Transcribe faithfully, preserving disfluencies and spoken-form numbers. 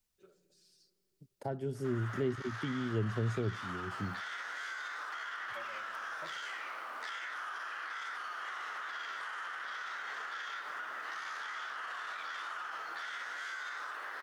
它就是类似第一人称射击游戏。OK，